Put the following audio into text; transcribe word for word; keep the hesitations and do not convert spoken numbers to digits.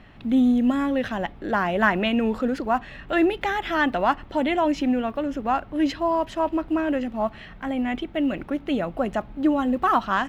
ดีมากเลยค่ะหลายหลายเมนูคือรู้สึกว่าเอ้ยไม่กล้าทานแต่ว่าพอได้ลองชิมดูเราก็รู้สึกว่าเฮ้ยชอบชอบมากๆโดยเฉพาะอะไรนะที่เป็นเหมือนก๋วยเตี๋ยวก๋วยจั๊บยวนหรือเปล่าคะ